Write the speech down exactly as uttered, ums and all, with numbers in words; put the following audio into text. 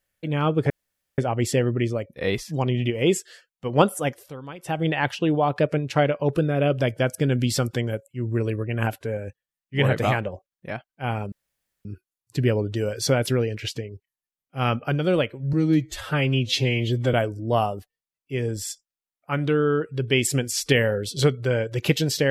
now because obviously everybody's like Ace wanting to do Ace. But once like Thermite's having to actually walk up and try to open that up, like that's going to be something that you really were going to have to you're going to have to about. handle. Yeah. Um, to be able to do it. So that's really interesting. Um, another like really tiny change that I love is under the basement stairs. So the, the kitchen stairs